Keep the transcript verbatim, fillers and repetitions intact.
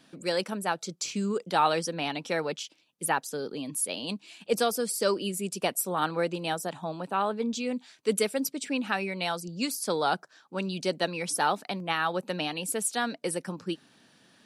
It really comes out to two dollars a manicure, which is absolutely insane. It's also so easy to get salon-worthy nails at home with Olive and June. The difference between how your nails used to look when you did them yourself and now with the Mani system is a complete